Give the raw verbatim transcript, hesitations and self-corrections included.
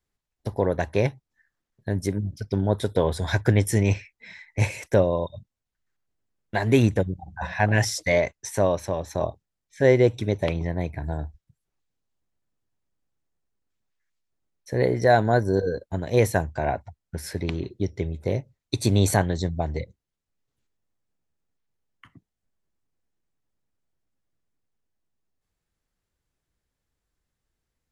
ところだけ、自分ちょっともうちょっとその白熱に、えっと、なんでいいと思うか話して、そうそうそう。それで決めたらいいんじゃないかな。それじゃあ、まず、あの、A さんからトップスリー言ってみて。いち、に、さんの順番で。